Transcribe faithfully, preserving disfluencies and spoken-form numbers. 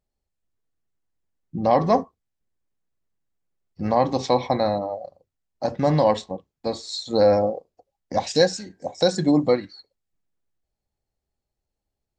النهارده النهارده الصراحة أنا أتمنى أرسنال، بس آه، إحساسي إحساسي بيقول باريس.